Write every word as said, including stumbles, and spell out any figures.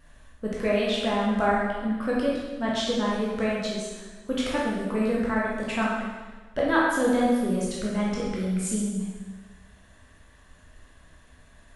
with grayish-brown bark and crooked, much-divided branches which cover the greater part of the trunk, but not so densely as to prevent it being seen.